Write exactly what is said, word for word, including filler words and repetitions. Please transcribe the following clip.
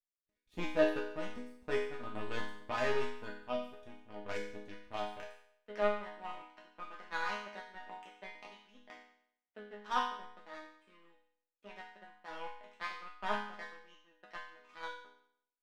She says the plaintiff's placement on the list violates their constitutional right to due process. The government won't confirm or deny, the government won't give them any reason. So it's impossible for them to stand up for themselves and try to rebut whatever reasons the government has